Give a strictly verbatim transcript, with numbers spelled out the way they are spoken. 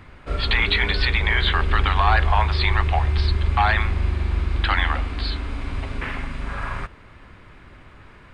Stay tuned to City News for further live on-the-scene reports. I'm Tony Rhodes.